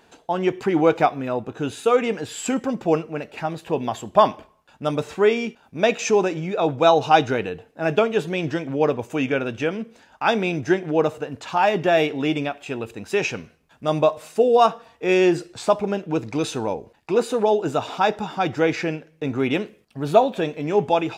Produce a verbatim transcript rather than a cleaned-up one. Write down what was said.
on your pre-workout meal because sodium is super important when it comes to a muscle pump. Number three, make sure that you are well hydrated. And I don't just mean drink water before you go to the gym. I mean drink water for the entire day leading up to your lifting session. Number four is supplement with glycerol. Glycerol is a hyperhydration ingredient, resulting in your body